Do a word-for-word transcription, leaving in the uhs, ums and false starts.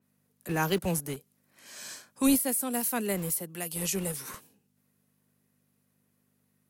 La réponse D. Oui, ça sent la fin de l'année, cette blague, je l'avoue.